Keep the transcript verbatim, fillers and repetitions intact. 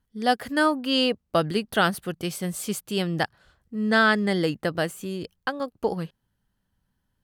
ꯂꯈꯅꯧꯒꯤ public transportation ꯁꯤꯁꯇꯦꯝꯗ ꯅꯥꯟꯅ ꯂꯩꯇꯕ ꯑꯁꯤ ꯑꯉꯛꯄ ꯑꯣꯏ꯫